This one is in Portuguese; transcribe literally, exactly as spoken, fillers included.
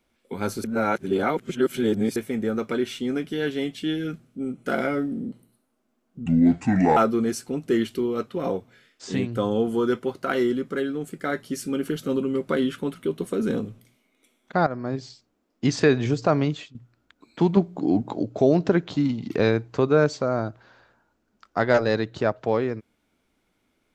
o raciocínio da Leal, defendendo a Palestina, que a gente está do outro lado nesse contexto atual. Sim. Então eu vou deportar ele para ele não ficar aqui se manifestando no meu país contra o que eu estou fazendo. Cara, mas isso é justamente tudo o, o contra que é toda essa a galera que apoia